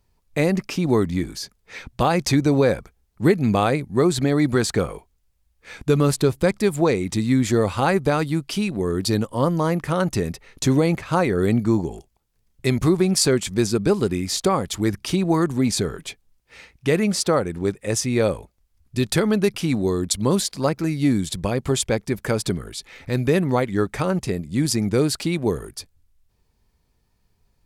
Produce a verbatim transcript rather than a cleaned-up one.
And keyword use. Buy to the Web. Written by Rosemary Briscoe. The most effective way to use your high-value keywords in online content to rank higher in Google. Improving search visibility starts with keyword research. Getting started with S E O. Determine the keywords most likely used by prospective customers, and then write your content using those keywords.